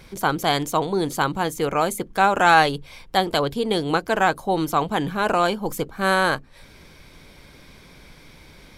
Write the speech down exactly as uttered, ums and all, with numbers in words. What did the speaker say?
สามแสนสองหมื่นสามพันสี่ร้อยสิบเก้ารายตั้งแต่วันที่หนึ่งมกราคมสองพันห้าร้อยหกสิบห้า